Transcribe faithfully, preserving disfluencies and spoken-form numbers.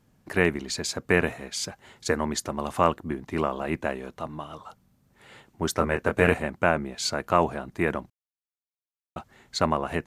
kreivillisessä perheessä sen omistamalla Falkbyn tilalla Itä-Götanmaalla. Muistamme, että perheen päämies sai kauhean tiedon samalla hetkellä